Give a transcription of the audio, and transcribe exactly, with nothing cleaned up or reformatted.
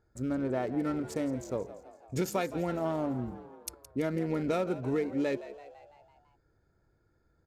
None of that, you know what I'm saying? So just like when um you know what I mean, when the other great leg